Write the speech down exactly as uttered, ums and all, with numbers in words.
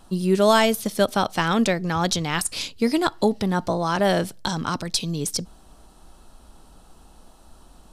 utilize the feel, felt, found or acknowledge and ask, you're going to open up a lot of um, opportunities to